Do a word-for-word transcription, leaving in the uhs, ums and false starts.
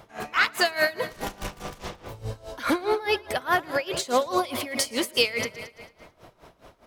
turn! Oh my god, Rachel, if you're too scared...